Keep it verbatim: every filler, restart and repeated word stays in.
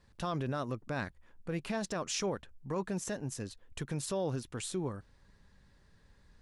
Tom did not look back, but he cast out short, broken sentences to console his pursuer.